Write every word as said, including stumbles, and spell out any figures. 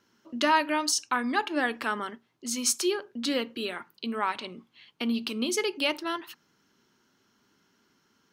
Diagrams are not very common, they still do appear in writing, and you can easily get one